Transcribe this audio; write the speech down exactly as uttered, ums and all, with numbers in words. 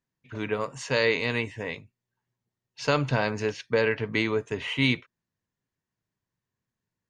who don't say anything. Sometimes it's better to be with the sheep